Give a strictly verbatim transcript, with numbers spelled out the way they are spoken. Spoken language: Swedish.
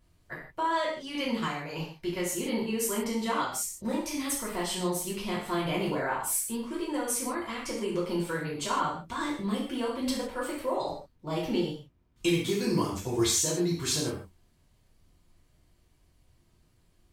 But you didn't hire me because you didn't use LinkedIn Jobs. LinkedIn has professionals you can't find anywhere else, including those who aren't actively looking for a new job, but might be open to the perfect role, like me. In a given month, over seventy percent of